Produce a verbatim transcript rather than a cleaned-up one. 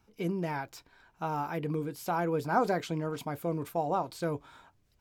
in that, uh, I had to move it sideways, and I was actually nervous my phone would fall out. So